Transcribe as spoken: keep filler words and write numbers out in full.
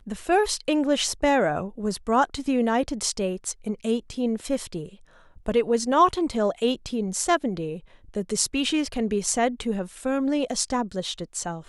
The first English sparrow was brought to the United States in eighteen fifty, but it was not until eighteen seventy that the species can be said to have firmly established itself.